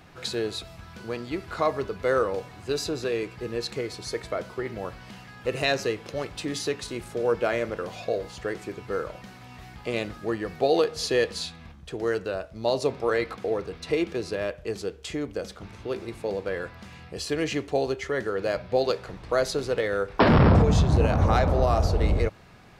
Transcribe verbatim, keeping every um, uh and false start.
is when you cover the barrel, this is a, in this case, a six five Creedmoor. It has a point two six four diameter hole straight through the barrel. And where your bullet sits to where the muzzle brake or the tape is at is a tube that's completely full of air. As soon as you pull the trigger, that bullet compresses that air, pushes it at high velocity. It